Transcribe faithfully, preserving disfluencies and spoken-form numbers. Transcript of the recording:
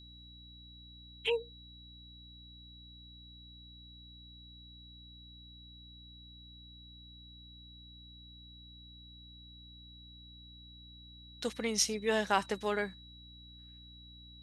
Tus principios dejaste por...